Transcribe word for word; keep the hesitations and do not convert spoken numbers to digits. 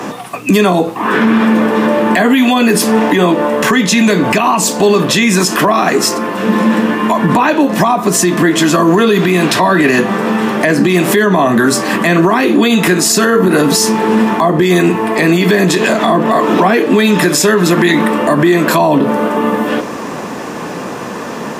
you know, everyone is, you know, preaching the gospel of Jesus Christ. Bible prophecy preachers are really being targeted as being fearmongers, and right-wing conservatives are being, and evangel, are, are right-wing conservatives are being are being called